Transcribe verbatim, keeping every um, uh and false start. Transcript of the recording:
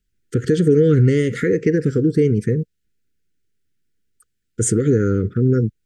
فاكتشف ان هو هناك حاجه كده فخدوه تاني، فاهم؟ بس الواحد يا محمد